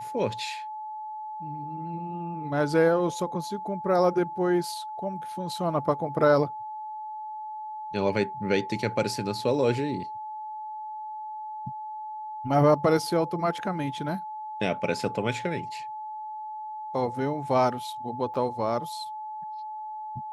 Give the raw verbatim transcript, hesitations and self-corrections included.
forte. Hum, mas aí eu só consigo comprar ela depois. Como que funciona para comprar ela? Ela vai, vai ter que aparecer na sua loja aí. Mas vai aparecer automaticamente, né? É, aparece automaticamente. Ó, veio um Varus. Vou botar o Varus.